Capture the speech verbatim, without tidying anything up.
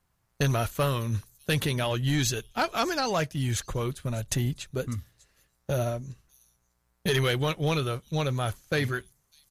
in my phone thinking I'll use it. I, I mean, I like to use quotes when I teach, but um, anyway, one, one of the one of my favorite